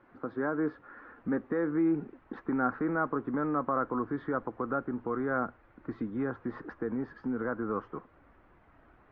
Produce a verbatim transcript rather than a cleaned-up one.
Στασιάδης μετέβη στην Αθήνα προκειμένου να παρακολουθήσει από κοντά την πορεία της υγείας της στενής συνεργάτηδός του.